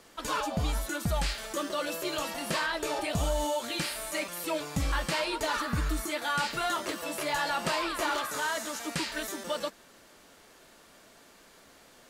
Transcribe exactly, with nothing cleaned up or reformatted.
Quand tu pisses le sang, comme dans le silence des agneaux. Terroriste, section Al-Qaïda. J'ai vu tous ces rappeurs défoncer à la baïda. Silence radio, je te coupe le sous pendant